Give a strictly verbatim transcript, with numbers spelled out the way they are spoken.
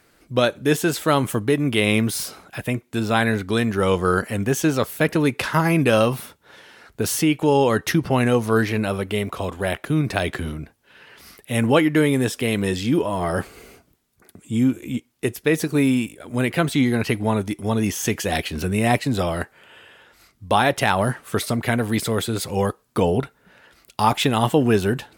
But this is from Forbidden Games. I think designer's Glendrover. And this is effectively kind of the sequel or two point oh version of a game called Raccoon Tycoon. And what you're doing in this game is you are... you. you it's basically, when it comes to you, you're going to take one of the one of these six actions. And the actions are buy a tower for some kind of resources or gold, auction off a wizard